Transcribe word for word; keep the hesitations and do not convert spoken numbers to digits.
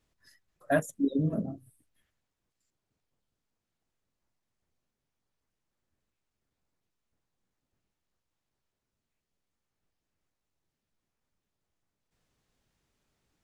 S đúng rồi.